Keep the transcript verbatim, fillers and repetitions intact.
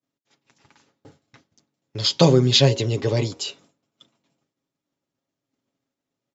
Ну что вы мешаете мне говорить?